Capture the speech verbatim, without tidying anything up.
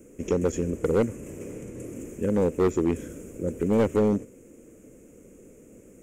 y qué anda haciendo, pero bueno, ya no me puedo subir. La primera fue un